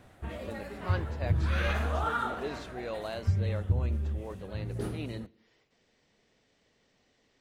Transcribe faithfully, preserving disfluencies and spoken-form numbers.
In the context of the children of Israel as they are going toward the land of Canaan,